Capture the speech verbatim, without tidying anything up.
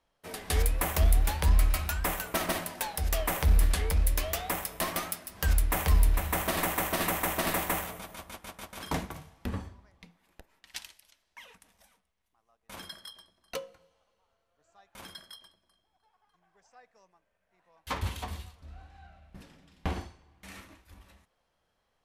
Recycle, people.